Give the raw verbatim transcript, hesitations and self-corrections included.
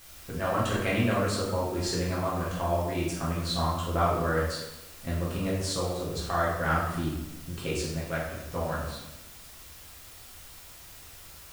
But no one took any notice of Mowgli sitting among the tall reeds humming songs without words and looking at the soles of his hard brown feet in case of neglected thorns.